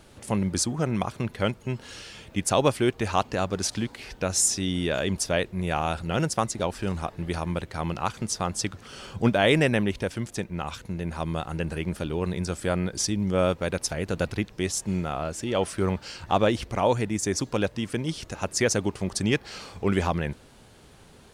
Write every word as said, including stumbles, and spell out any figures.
von den Besuchern machen könnten. Die Zauberflöte hatte aber das Glück, dass sie im zweiten Jahr neunundzwanzig Aufführungen hatten. Wir haben bei der Kammern achtundzwanzig und eine, nämlich der fünfzehnten achten den haben wir an den Regen verloren. Insofern sind wir bei der zweiten oder drittbesten Seeaufführung. Aber ich brauche diese Superlative nicht, hat sehr, sehr gut funktioniert und wir haben einen